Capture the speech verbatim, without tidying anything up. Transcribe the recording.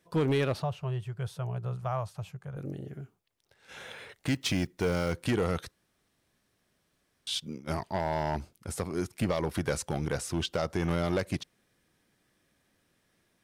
Akkor miért azt hasonlítjuk össze majd a választások eredményével? Kicsit uh, kiröhögt a, ezt a kiváló Fidesz kongresszus, tehát én olyan lekicsit